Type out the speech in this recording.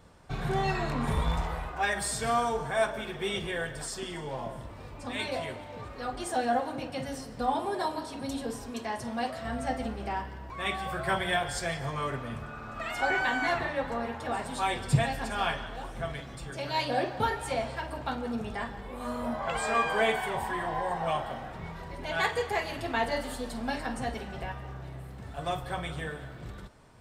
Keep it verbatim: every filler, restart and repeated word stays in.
I am so happy to be here and to see you all. Thank you. 여기서 여러분 뵙게 돼서 너무 너무 기분이 좋습니다. 정말 감사드립니다. Thank you for coming out and saying hello to me. 저를 만나보려고 이렇게 와주셔서 정말 감사드리고요. 제가 열 번째 한국 방문입니다. I'm so grateful for your warm welcome. 따뜻하게 이렇게 맞아주시니 정말 감사드립니다. I love coming here